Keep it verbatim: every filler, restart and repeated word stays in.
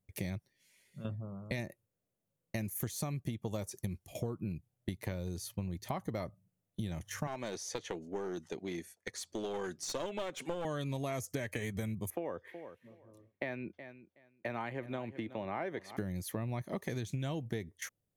I can. Uh-huh. And and for some people that's important, because when we talk about, you know, trauma is such a word that we've explored so much more in the last decade than before. Uh-huh. And and and I have and known I have people known and I've experienced where I'm like, okay, there's no big